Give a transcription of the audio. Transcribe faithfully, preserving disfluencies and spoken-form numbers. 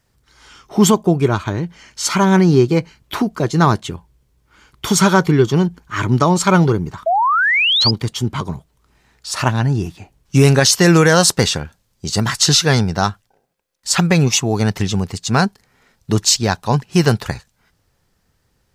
후속곡이라 할 사랑하는 이에게 이까지 나왔죠. 투사가 들려주는 아름다운 사랑 노래입니다. 정태춘, 박은옥, 사랑하는 이에게. 유행가 시대를 노래하다 스페셜, 이제 마칠 시간입니다. 삼백육십오 개는 들지 못했지만 놓치기 아까운 히든 트랙,